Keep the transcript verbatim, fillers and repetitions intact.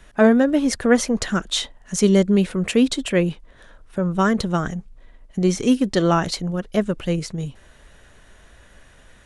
I remember his caressing touch as he led me from tree to tree, from vine to vine, and his eager delight in whatever pleased me.